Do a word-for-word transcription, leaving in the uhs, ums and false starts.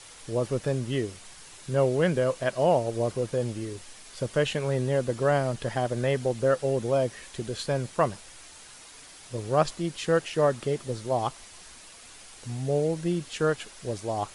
was within view. No window at all was within view, sufficiently near the ground to have enabled their old legs to descend from it. The rusty churchyard gate was locked. The mouldy church was locked.